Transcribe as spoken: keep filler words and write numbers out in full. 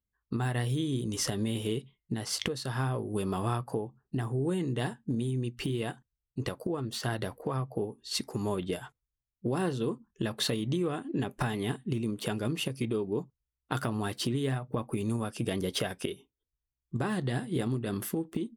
Mara hii nisamehe na sitosahau wema wako, na huenda mimi pia nitakuwa msaada kwako siku moja. Wazo la kusaidiwa na panya lilimchangamsha kidogo, akamwachilia kwa kuinua kiganja chake. Baada ya muda mfupi,